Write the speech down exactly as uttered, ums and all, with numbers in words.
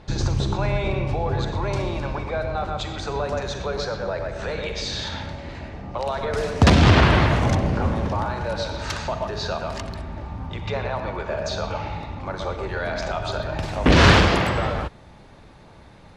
System's clean, board is green, and we got enough juice to light this place up like Vegas. But like everything that comes behind us and fuck this up. You can't help me with that, so might as well get your ass topside.